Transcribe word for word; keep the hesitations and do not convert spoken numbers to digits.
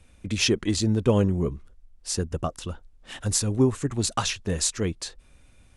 "Her ladyship is in the dining-room," said the butler, and Sir Wilfrid was ushered there straight.